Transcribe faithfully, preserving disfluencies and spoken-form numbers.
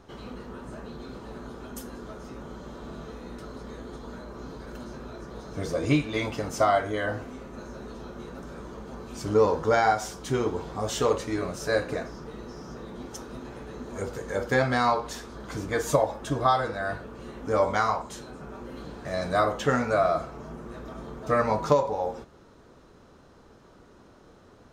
There's a heat link inside here. It's a little glass tube. I'll show it to you in a second. If, if they melt, because it gets so too hot in there, they'll melt. And that'll turn the thermocouple